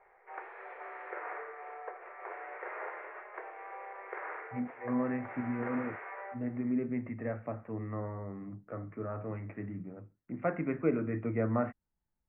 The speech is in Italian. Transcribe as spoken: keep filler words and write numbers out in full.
Simeone, Simeone nel duemilaventitré ha fatto un, um, campionato incredibile. Infatti per quello ho detto che al massimo